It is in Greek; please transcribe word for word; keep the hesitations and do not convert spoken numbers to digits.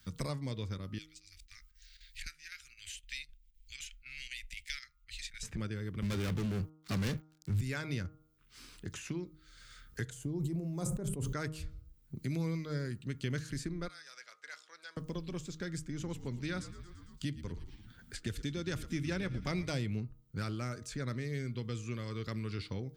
τραυματοθεραπεία μέσα σε αυτά. Είχα διαγνωστεί ως νοητικά, όχι συναισθηματικά και πνευματικά που μου αμέ, διάνοια. Εξού, εξού και ήμουν μάστερ στο σκάκι. Ήμουν ε, και μέχρι σήμερα για δεκατρία χρόνια είμαι πρόεδρος της Σκακιστικής Ομοσπονδίας Κύπρου. Σκεφτείτε ότι αυτή η διάνοια που πάντα ήμουν, αλλά έτσι για να μην το παίζουν να το κάνω και show,